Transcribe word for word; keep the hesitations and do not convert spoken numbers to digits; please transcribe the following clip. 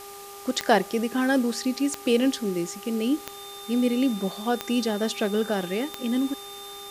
ਕੁਝ ਕਰਕੇ ਦਿਖਾਉਣਾ। ਦੂਸਰੀ ਚੀਜ਼ ਪੇਰੈਂਟਸ ਹੁੰਦੇ ਸੀ ਕਿ ਨਹੀਂ ਇਹ ਮੇਰੇ ਲਈ ਬਹੁਤ ਹੀ ਜ਼ਿਆਦਾ ਸਟਰਗਲ ਕਰ ਰਿਹਾ, ਇਹਨਾਂ ਨੂੰ